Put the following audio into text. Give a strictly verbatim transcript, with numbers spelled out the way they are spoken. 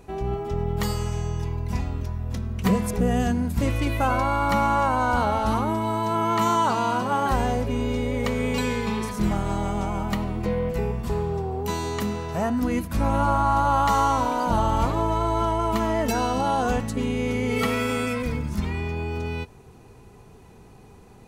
It's been fifty-five years, Mom, and we've cried our tears.